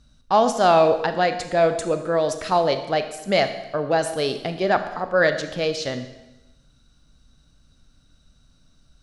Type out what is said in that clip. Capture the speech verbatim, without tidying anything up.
Also, I'd like to go to a girls' college like Smith or Wesley and get a proper education.